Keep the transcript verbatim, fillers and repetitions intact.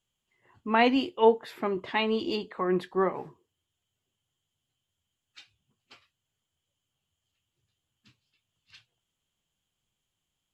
Mighty oaks from tiny acorns grow.